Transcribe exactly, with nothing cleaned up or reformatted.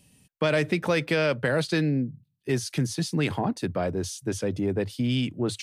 But I think like uh, Barristan is consistently haunted by this this idea that he was